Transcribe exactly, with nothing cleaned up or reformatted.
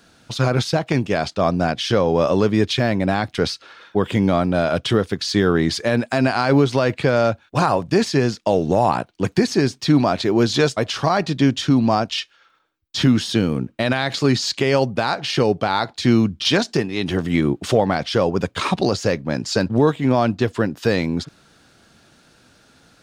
Also had a second guest on that show, uh, Olivia Chang, an actress working on uh, a terrific series. And and I was like, uh, wow, this is a lot. Like, this is too much. It was just, I tried to do too much too soon, and I actually scaled that show back to just an interview format show with a couple of segments and working on different things.